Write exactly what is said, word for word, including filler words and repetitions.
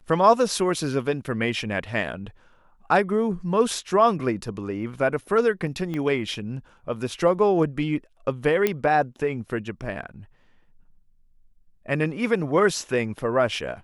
From all the sources of information at hand, I grew most strongly to believe that a further continuation of the struggle would be a very bad thing for Japan, and an even worse thing for Russia.